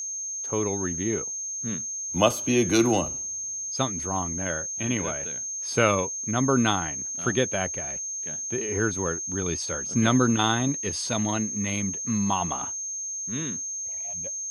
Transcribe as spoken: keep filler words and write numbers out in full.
Total Review. Hmm. Must be a good one. Something's wrong there. Anyway, there. So number nine, oh. forget that guy. Okay. Here's where it really starts. Okay. Number nine is someone named Mama. Mm. And